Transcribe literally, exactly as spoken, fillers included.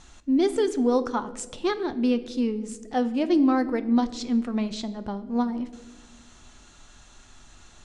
Missus Wilcox cannot be accused of giving Margaret much information about life.